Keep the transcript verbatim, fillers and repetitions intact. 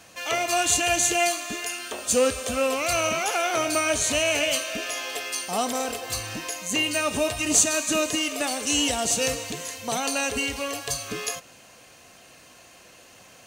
অবশেষে চৈত্র মাসে আমার জিনা ফকির শাহ যদি নাহি আসে মালা দিব